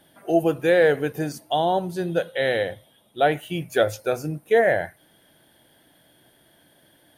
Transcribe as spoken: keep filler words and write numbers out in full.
over there with his arms in the air like he just doesn't care.